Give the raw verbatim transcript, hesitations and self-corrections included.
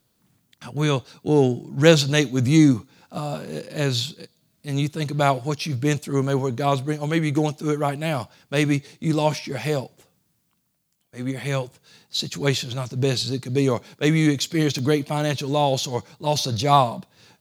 will, will resonate with you uh, as and you think about what you've been through, maybe what God's bringing, or maybe you're going through it right now. Maybe you lost your health. Maybe your health situation is not the best as it could be, or maybe you experienced a great financial loss or lost a job.